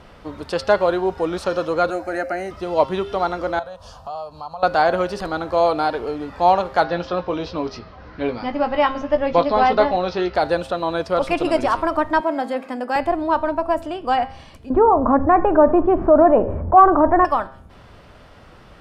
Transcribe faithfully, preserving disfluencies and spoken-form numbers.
चेष्टा करूँ पुलिस सहित जोगाजोग करने जो अभियुक्त मान ना मामला दायर होती से ना कौन कार्यानुष्ठान पुलिस नौ बर्तमान सुधा कौन कार्यानुष्ठान ठीक अच्छे आप घटना पर नजर रखिए गया थर मुझे पाक आसली जो घटनाटी घटी सोरे कौन घटना कौन